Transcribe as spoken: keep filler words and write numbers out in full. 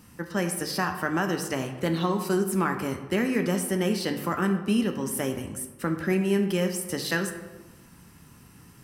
place to shop for Mother's Day, then Whole Foods Market. They're your destination for unbeatable savings, from premium gifts to shows.